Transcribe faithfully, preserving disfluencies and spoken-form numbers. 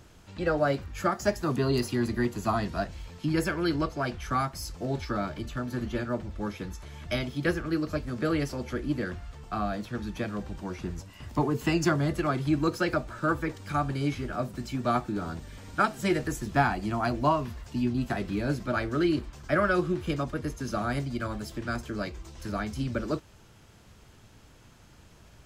you know, like, Trox X Nobilius here is a great design, but he doesn't really look like Trox Ultra in terms of the general proportions. And he doesn't really look like Nobilius Ultra either, uh, in terms of general proportions. But with Fangs Armantinoid, he looks like a perfect combination of the two Bakugan. Not to say that this is bad, you know, I love the unique ideas, but I really, I don't know who came up with this design, you know, on the Spin Master, like, design team, but it looked